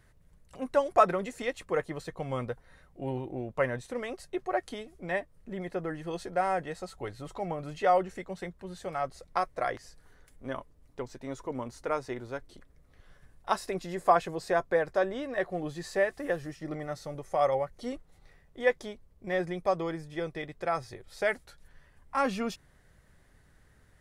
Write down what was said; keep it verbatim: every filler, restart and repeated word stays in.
Então, um padrão de Fiat, por aqui você comanda o, o painel de instrumentos e por aqui, né, limitador de velocidade, essas coisas. Os comandos de áudio ficam sempre posicionados atrás. Não. Então você tem os comandos traseiros aqui. Assistente de faixa você aperta ali, né, com luz de seta e ajuste de iluminação do farol aqui. E aqui, né, os limpadores dianteiro e traseiro, certo? Ajuste